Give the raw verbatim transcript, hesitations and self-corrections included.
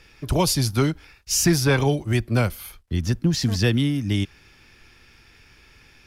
trois six deux, six zéro huit neuf. Et dites-nous si vous aimiez les...